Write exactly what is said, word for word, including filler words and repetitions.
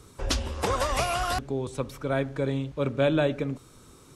को सब्सक्राइब करें और बेल आइकन